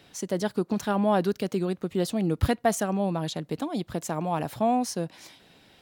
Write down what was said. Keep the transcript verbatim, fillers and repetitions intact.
C'est-à-dire que contrairement à d'autres catégories de population, ils ne prêtent pas serment au maréchal Pétain, ils prêtent serment à la France.